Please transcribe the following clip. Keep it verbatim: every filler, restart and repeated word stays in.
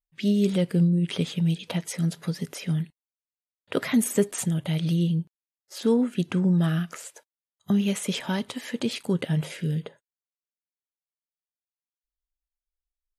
stabile, gemütliche Meditationsposition. Du kannst sitzen oder liegen, so wie du magst und wie es sich heute für dich gut anfühlt.